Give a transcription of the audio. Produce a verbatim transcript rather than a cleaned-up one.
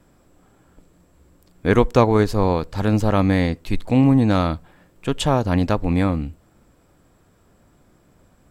외롭다고 해서 다른 사람의 뒷공문이나 쫓아다니다 보면